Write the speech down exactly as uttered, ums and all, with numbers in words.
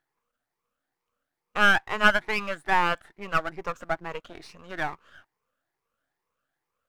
Uh, another thing is that, you know, when he talks about medication, you know,